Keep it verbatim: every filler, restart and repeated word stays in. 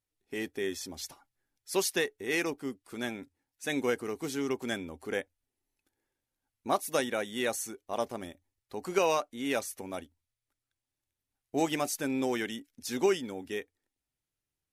平定しました。そして永禄くねんせんごひゃくろくじゅうろくねんの暮れ、松平家康改め徳川家康となり、扇町天皇よりじゅうごいの下、